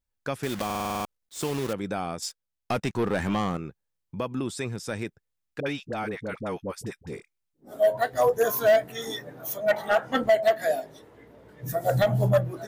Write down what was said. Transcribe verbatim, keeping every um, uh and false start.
कपिल बाल, सोनू रविदास, अतिकुर रहमान, बबलू सिंह सहित कई कार्यकर्ता उपस्थित थे। बैठक का उद्देश्य है कि संगठनात्मक बैठक है। आज संगठन को मजबूती